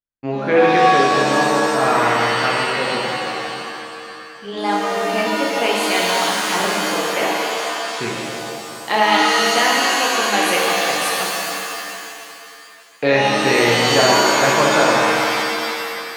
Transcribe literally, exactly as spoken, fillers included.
Mujer que traicionó a Harry Potter. La mujer que traicionó a Harry Potter. Sí. Ah, dame un poco más de contexto. Este, ya, te contaré.